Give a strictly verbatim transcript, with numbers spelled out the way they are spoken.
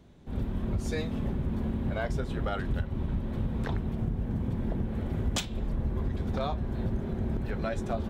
sync, and access your battery pen. Moving to the top, you have nice touch